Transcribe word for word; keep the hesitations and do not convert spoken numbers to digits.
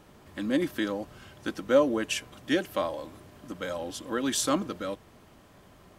And many feel that the Bell Witch did follow the bells, or at least some of the bells.